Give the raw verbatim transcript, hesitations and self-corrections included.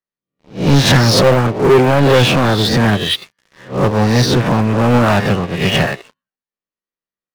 این چند سال هم کلا جشن عروسی نداشتیم و با نصف فامیلامون قطع رابطه کردیم.